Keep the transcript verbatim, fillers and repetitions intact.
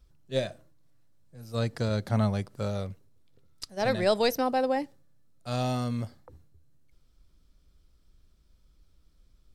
Yeah. It's like uh, kind of like the... Is that a real voicemail, by the way? Um...